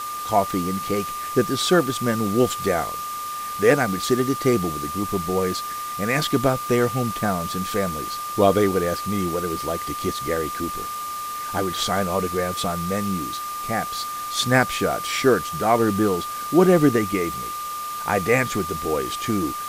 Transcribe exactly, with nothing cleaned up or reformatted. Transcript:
coffee and cake that the servicemen wolfed down. Then I would sit at a table with a group of boys and ask about their hometowns and families, while they would ask me what it was like to kiss Gary Cooper. I would sign autographs on menus, caps, snapshots, shirts, dollar bills, whatever they gave me. I danced with the boys, too,